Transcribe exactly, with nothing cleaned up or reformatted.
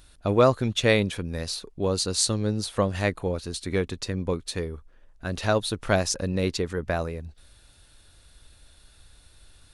A welcome change from this was a summons from headquarters to go to Timbuktu and help suppress a native rebellion.